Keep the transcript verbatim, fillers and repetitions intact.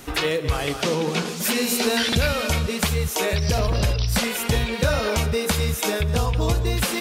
Let my phone. System down, the system down. System down, the system down. Put the